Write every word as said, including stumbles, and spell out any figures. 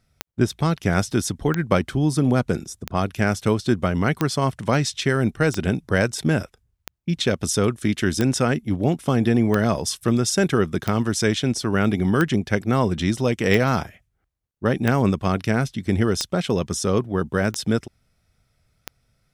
This podcast is supported by Tools and Weapons, the podcast hosted by Microsoft Vice Chair and President Brad Smith. Each episode features insight you won't find anywhere else from the center of the conversation surrounding emerging technologies like A I. Right now on the podcast, you can hear a special episode where Brad Smith